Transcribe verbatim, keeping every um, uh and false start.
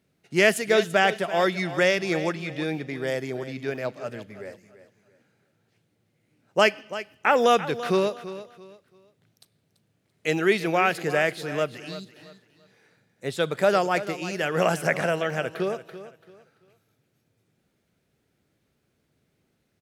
Yes, it goes back to are you ready and what are you doing to be ready and what are you doing to help others be ready? Like, like I love to cook. And the reason why is because I actually love to eat. And so because I like to eat, I realized I got to learn how to cook.